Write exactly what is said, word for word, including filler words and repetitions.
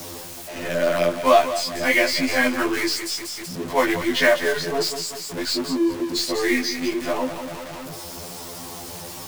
Yeah, but I guess he had released quite a few chapters in this, like some stories being told.